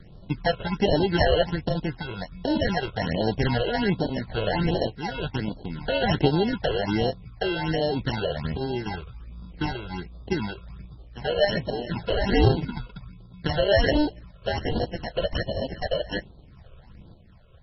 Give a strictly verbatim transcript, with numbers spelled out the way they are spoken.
Importante alleviare la tentazione. Un americano per un internazionale è più attenzione. Un comunitario e un italiano. Quindi, quindi, lavorare con il italiano, lavorare con il italiano.